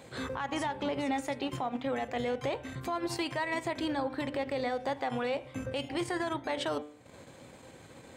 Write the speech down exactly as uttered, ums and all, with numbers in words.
आधी दाखले घेण्यासाठी फॉर्म ठेवण्यात आले होते। फॉर्म स्वीकारण्यासाठी नऊ खिडक्या केल्या होत्या, त्यामुळे एकवीस हजार रुपयाच्या